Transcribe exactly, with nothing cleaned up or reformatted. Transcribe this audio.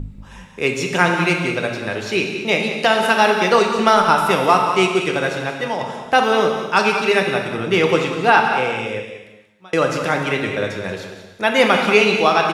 え時間切れっていう形になるし、ね、一旦下がるけどいちまんはっせんを割っていくっていう形になっても多分上げきれなくなってくるんで、横軸が、えー、要は時間切れという形になるし。なんで、まあ、綺麗にこう上がって